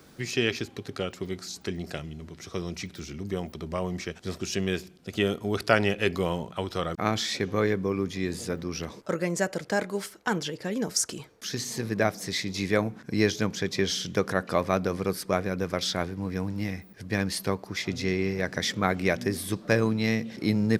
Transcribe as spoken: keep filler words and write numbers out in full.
Oczywiście jak się spotyka człowiek z czytelnikami, no bo przychodzą ci, którzy lubią, podobało im się, w związku z czym jest takie łechtanie ego autora. Aż się boję, bo ludzi jest za dużo. Organizator targów Andrzej Kalinowski. Wszyscy wydawcy się dziwią, jeżdżą przecież do Krakowa, do Wrocławia, do Warszawy, mówią nie, w Białymstoku się dzieje jakaś magia, to jest zupełnie inny